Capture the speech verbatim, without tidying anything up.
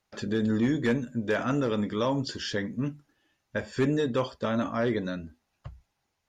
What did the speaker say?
Den Lügen der anderen Glauben zu schenken, erfinde doch deine eigenen.